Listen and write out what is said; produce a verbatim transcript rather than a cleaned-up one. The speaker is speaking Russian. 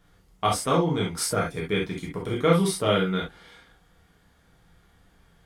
А стал он им, кстати, опять-таки, по приказу Сталина,